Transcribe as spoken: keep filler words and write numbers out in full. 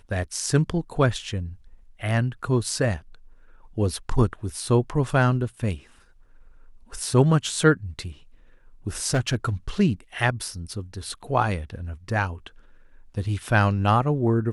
that simple question and Cosette was put with so profound a faith, with so much certainty, with such a complete absence of disquiet and of doubt, that he found not a word of